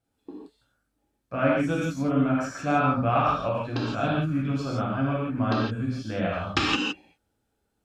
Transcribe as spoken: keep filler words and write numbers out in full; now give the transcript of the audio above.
Beigesetzt wurde Max Clarenbach auf dem kleinen Friedhof seiner Heimatgemeinde Füßlera.